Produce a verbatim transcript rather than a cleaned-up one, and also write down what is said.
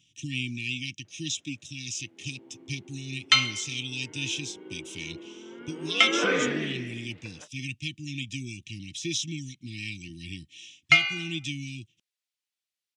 cream. Now you got the crispy classic cut pepperoni, you know, satellite dishes. Big fan. But why choose one when you get both? They got a pepperoni duo coming up. So this is more up my alley right here. Pepperoni duo.